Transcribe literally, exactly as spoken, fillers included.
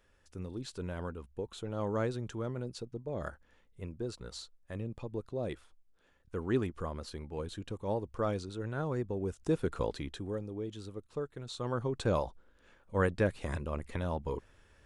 And the least enamored of books are now rising to eminence at the bar, in business, and in public life. The really promising boys who took all the prizes are now able with difficulty to earn the wages of a clerk in a summer hotel or a deckhand on a canal boat.